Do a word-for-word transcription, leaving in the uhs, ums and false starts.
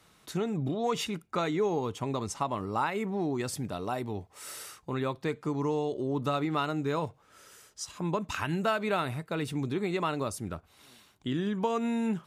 트는 무엇일까요? 정답은 사 번 라이브였습니다. 라이브. 오늘 역대급으로 오답이 많은데요. 삼 번 반답이랑 헷갈리신 분들이 굉장히 많은 것 같습니다. 일 번